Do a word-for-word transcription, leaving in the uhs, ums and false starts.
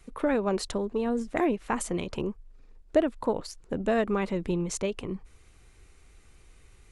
A crow once told me I was very fascinating, but of course the bird might have been mistaken.